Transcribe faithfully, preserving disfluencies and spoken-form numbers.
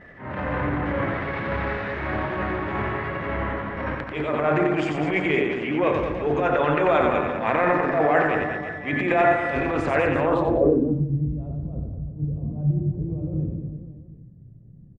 एक आपराधिक पृष्ठभूमि के युवक ओका दौंडेवार महाराणा प्रताप वार्ड में बीती रात करीब साढ़े नौ सौ